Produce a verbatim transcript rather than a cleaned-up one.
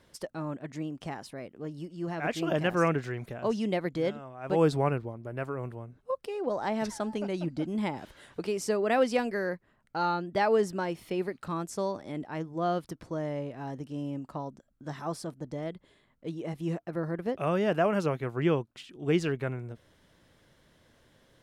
to own a Dreamcast, right? Well, you, you have Actually, a Dreamcast. Actually, I never owned a Dreamcast. Oh, you never did? No, I've but always wanted one, but I never owned one. Okay, well, I have something that you didn't have. Okay, so when I was younger, um, that was my favorite console, and I loved to play uh, the game called The House of the Dead. Uh, you, have you ever heard of it? Oh, yeah, that one has like a real sh- laser gun in the...